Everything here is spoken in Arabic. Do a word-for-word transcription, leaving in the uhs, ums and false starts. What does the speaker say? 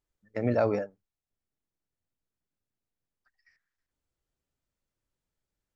جميل قوي يعني.